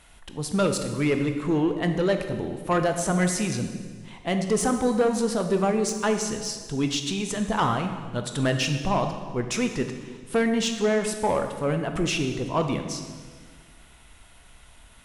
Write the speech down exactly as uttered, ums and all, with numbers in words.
It was most agreeably cool and delectable for that summer season, and the sample doses of the various ices to which Cheese and I, not to mention Pod, were treated furnished rare sport for an appreciative audience.